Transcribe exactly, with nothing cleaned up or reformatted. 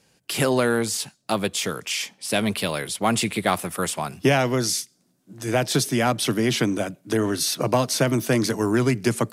killers of a church. Seven killers. Why don't you kick off the first one? Yeah, it was... That's just the observation that there was about seven things that were really difficult